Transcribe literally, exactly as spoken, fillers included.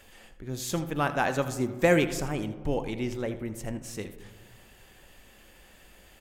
Because something like that is obviously very exciting, but it is labour intensive.